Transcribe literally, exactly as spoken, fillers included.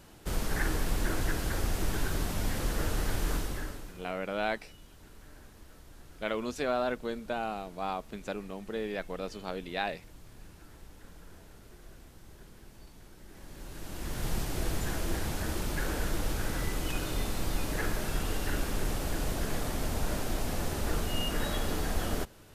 La verdad, claro, uno se va a dar cuenta, va a pensar un nombre de acuerdo a sus habilidades.